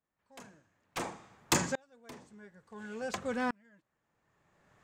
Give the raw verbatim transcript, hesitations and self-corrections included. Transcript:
corner. There's other ways to make a corner. Let's go down here.